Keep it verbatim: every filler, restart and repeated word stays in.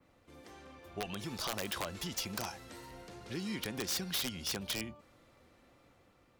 我们用它来传递情感，人与人的相识与相知。